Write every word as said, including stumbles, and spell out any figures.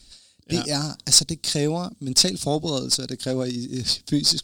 Det ja. er, altså det kræver mental forberedelse, og det kræver i, i fysisk